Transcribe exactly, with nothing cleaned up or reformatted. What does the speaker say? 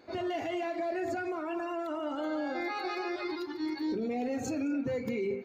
दिल है अगर जमाना मेरी जिंदगी